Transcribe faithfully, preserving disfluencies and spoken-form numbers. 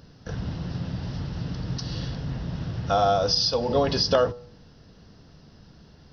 Uh, so we're going to start